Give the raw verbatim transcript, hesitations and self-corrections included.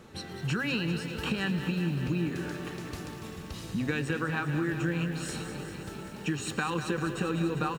Dreams can be weird. You guys ever have weird dreams? Did your spouse ever tell you about